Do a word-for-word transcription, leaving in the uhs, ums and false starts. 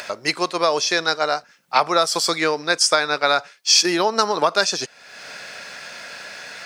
御言葉を教えながら、油注ぎを、ね、伝えながら、いろんなもの、私たち